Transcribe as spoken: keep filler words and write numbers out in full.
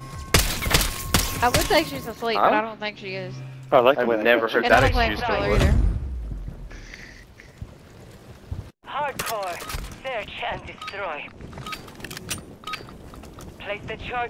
I would think she's asleep, huh? but I don't think she is. I like I've never heard and that excuse before. Hardcore. Search and destroy. Place the charge